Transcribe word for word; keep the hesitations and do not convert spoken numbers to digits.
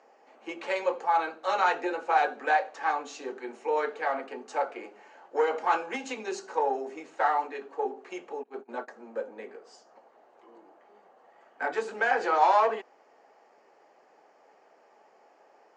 he came upon an unidentified black township in Floyd County, Kentucky, where upon reaching this cove, he found it, quote, people with nothing but niggers. Now just imagine all the